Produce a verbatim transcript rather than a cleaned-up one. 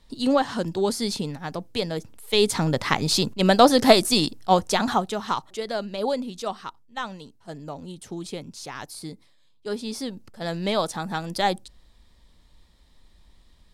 因为很多事情啊都变得非常的弹性，你们都是可以自己哦讲好就好，觉得没问题就好，让你很容易出现瑕疵，尤其是可能没有常常在